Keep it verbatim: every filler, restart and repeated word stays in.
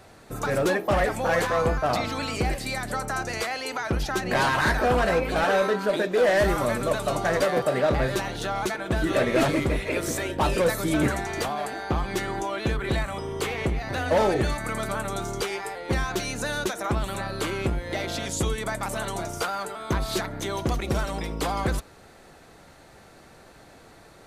Esperando ele falar style pra lutar. Caraca, mano, o cara anda de J B L, mano. Não, tá no carregador, tá ligado? Mas aqui, tá ligado? Patrocínio. Oh. Vai passando, acha que eu tô brincando.